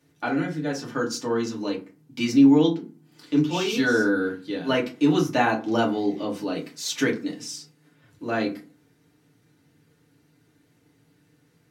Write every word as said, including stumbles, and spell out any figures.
I don't know if you guys have heard stories of, like, Disney World employees. Sure, yeah. Like, it was that level of, like, strictness. Like,